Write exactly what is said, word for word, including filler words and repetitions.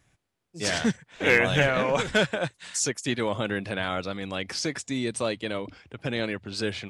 Yeah. Like, no. sixty to one hundred ten hours. I mean, like sixty, it's like, you know, depending on your position,